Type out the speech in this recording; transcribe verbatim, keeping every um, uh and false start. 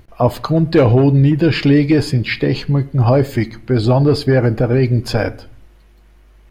Aufgrund der hohen Niederschläge sind Stechmücken häufig, besonders während der Regenzeit.